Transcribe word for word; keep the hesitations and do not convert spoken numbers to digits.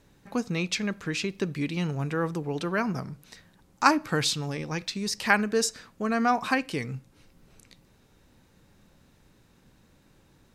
with nature and appreciate the beauty and wonder of the world around them. I personally like to use cannabis when I'm out hiking.